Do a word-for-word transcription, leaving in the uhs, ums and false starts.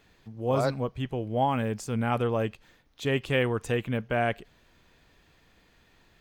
wasn't what? what people wanted. So now they're like, J K, we're taking it back.